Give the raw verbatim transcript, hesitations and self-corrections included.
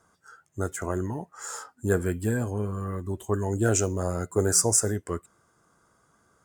naturellement. Il n'y avait guère euh, d'autres langages à ma connaissance à l'époque.